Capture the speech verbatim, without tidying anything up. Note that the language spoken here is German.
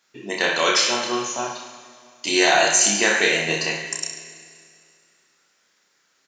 mit der Deutschlandrundfahrt, die er als Sieger beendete.